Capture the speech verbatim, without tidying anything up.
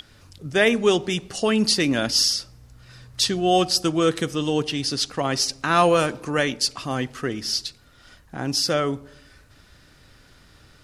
They will be pointing us towards the work of the Lord Jesus Christ, our great high priest. And so